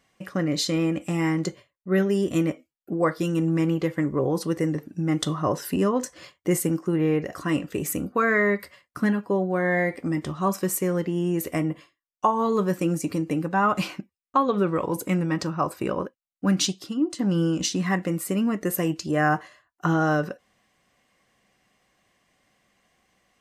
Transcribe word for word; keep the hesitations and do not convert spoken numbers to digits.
clinician and really in working in many different roles within the mental health field. This included client-facing work, clinical work, mental health facilities, and all of the things you can think about, all of the roles in the mental health field. When she came to me, she had been sitting with this idea of